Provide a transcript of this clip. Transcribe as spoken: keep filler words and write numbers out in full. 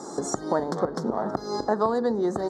It's pointing towards north. I've only been using